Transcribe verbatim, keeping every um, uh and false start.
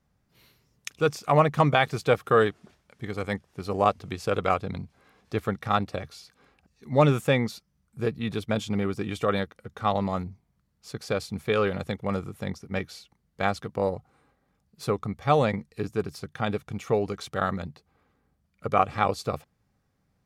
Let's. I want to come back to Steph Curry because I think there's a lot to be said about him in different contexts. One of the things that you just mentioned to me was that you're starting a, a column on success and failure, and I think one of the things that makes basketball so compelling is that it's a kind of controlled experiment about how stuff